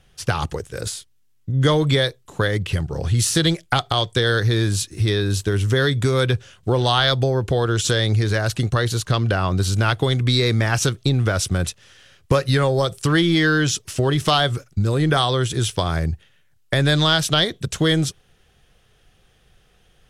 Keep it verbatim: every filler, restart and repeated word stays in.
stop with this. Go get Craig Kimbrell. He's sitting out there. His his there's very good, reliable reporters saying his asking price has come down. This is not going to be a massive investment. But you know what? Three years, forty-five million dollars is fine. And then last night, the Twins